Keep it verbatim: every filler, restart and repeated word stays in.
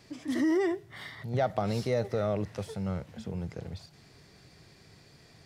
Japanin kierto on ollut tossa noin suunnitelmissa.